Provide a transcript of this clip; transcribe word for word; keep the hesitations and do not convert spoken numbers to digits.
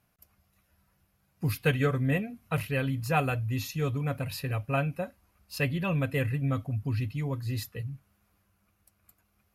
Posteriorment es realitzà l'addició d'una tercera planta seguint el mateix ritme compositiu existent.